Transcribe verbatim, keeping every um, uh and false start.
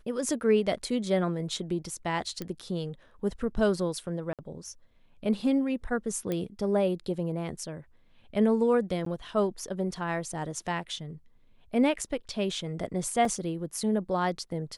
It was agreed that two gentlemen should be dispatched to the king with proposals from the rebels, and Henry purposely delayed giving an answer, and allured them with hopes of entire satisfaction, an expectation that necessity would soon oblige them to